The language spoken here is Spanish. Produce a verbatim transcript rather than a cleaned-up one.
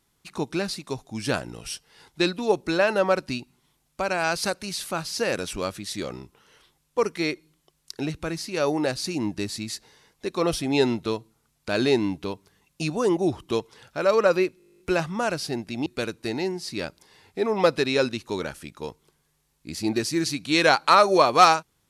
discos clásicos cuyanos del dúo Plana Martí para satisfacer su afición, porque les parecía una síntesis de conocimiento, talento y buen gusto a la hora de plasmar sentimiento y pertenencia en un material discográfico. Y sin decir siquiera agua va,